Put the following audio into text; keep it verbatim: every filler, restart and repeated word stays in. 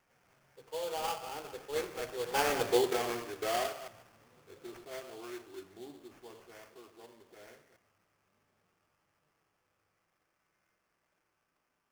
To pull it off onto the cleat like you were tying the boat down on your dock. At this time, we're ready to remove the sludge sampler from the tank.